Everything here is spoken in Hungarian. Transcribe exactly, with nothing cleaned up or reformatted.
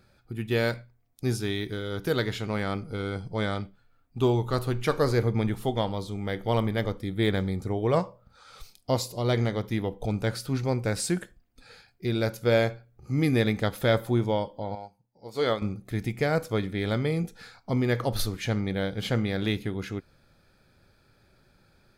hogy ugye izé, ténylegesen olyan, olyan dolgokat, hogy csak azért, hogy mondjuk fogalmazzunk meg valami negatív véleményt róla, azt a legnegatívabb kontextusban tesszük, illetve minél inkább felfújva a, az olyan kritikát, vagy véleményt, aminek abszolút semmire, semmilyen létjogosult.